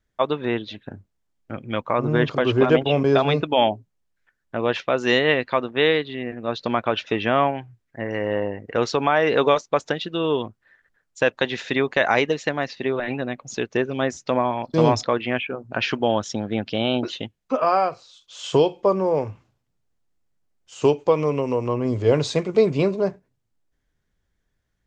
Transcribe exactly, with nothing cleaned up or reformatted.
Caldo verde, cara. Meu meu caldo Hum, verde, caldo verde é bom particularmente, tá mesmo, hein? muito bom. Eu gosto de fazer caldo verde, eu gosto de tomar caldo de feijão. É, eu sou mais, eu gosto bastante do essa época de frio, que é, aí deve ser mais frio ainda, né, com certeza, mas tomar, tomar uns Sim. caldinhos acho, acho bom, assim, um vinho quente. Ah, sopa no, sopa no, no, no, no inverno, sempre bem-vindo, né?